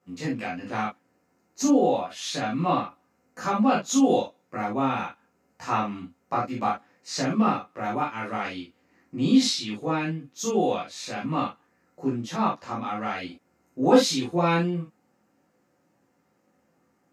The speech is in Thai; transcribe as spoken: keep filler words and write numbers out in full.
อย่างเช่นกันนะครับ做什么คำว่า做แปลว่าทำปฏิบัติ什么แปลว่าอะไร你喜欢做什么คุณชอบทำอะไร我喜欢